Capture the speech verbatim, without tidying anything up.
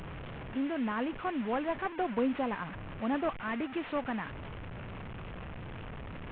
ᱤᱧ ᱫᱚ ᱱᱟᱹᱞᱤ ᱠᱷᱚᱱ ᱵᱚᱞ ᱨᱟᱠᱟᱵ ᱫᱚ ᱵᱟᱹᱧ ᱪᱟᱞᱟᱜᱼᱟ, ᱚᱱᱟ ᱫᱚ ᱟᱹᱰᱤ ᱜᱮ ᱥᱚ ᱠᱟᱱᱟ।